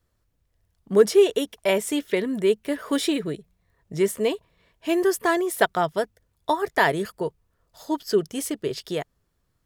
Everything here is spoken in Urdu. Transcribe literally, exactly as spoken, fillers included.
مجھے ایک ایسی فلم دیکھ کر خوشی ہوئی جس نے ہندوستانی ثقافت اور تاریخ کو خوبصورتی سے پیش کیا۔